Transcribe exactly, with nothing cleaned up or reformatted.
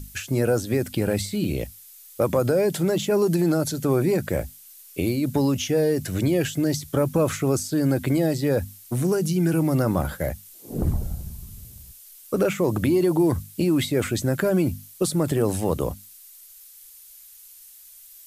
внешней разведки России попадает в начало двенадцатого века и получает внешность пропавшего сына князя Владимира Мономаха. Подошел к берегу и, усевшись на камень, посмотрел в воду.